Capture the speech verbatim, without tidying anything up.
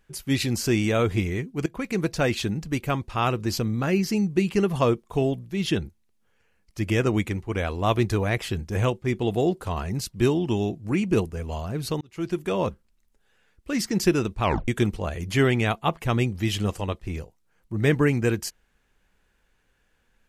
It's Vision C E O here with a quick invitation to become part of this amazing beacon of hope called Vision. Together we can put our love into action to help people of all kinds build or rebuild their lives on the truth of God. Please consider the part you can play during our upcoming Visionathon appeal, remembering that it's